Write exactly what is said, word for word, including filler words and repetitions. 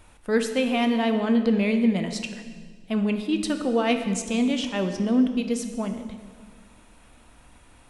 First they handed I wanted to marry the minister, and when he took a wife in Standish, I was known to be disappointed.